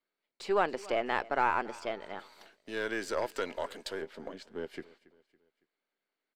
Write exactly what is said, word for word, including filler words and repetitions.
to understand that, but I understand it now. Yeah, it is. Often, I can tell you from I used to be a fifty